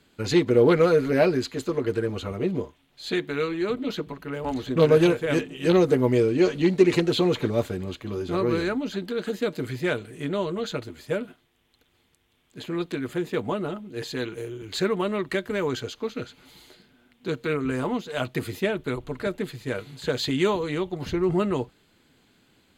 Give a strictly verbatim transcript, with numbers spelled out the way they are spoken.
Sí, pero bueno, es real, es que esto es lo que tenemos ahora mismo. Sí, pero yo no sé por qué le llamamos inteligencia. No, no, yo, yo, yo no le tengo miedo. Yo, yo inteligentes son los que lo hacen, los que lo desarrollan. No, pero le llamamos inteligencia artificial. Y no, no es artificial. Es una inteligencia humana. Es el, el ser humano el que ha creado esas cosas. Entonces, pero le llamamos artificial. ¿Pero por qué artificial? O sea, si yo, yo como ser humano